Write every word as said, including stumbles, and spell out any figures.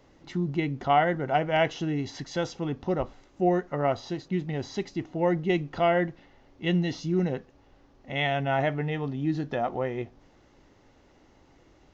two gig card, but I've actually successfully put a four or a excuse me a sixty-four gig card in this unit, and I haven't been able to use it that way.